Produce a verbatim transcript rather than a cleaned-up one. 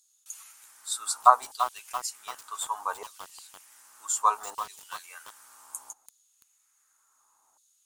Sus hábitos de crecimiento son variables, usualmente una liana.